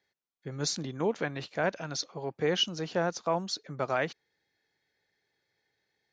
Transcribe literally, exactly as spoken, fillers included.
Wir müssen die Notwendigkeit eines europäischen Sicherheitsraums im Bereich